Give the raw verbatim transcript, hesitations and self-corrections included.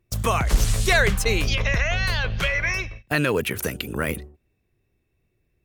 Sparks, guaranteed. Yeah, baby! I know what you're thinking, right?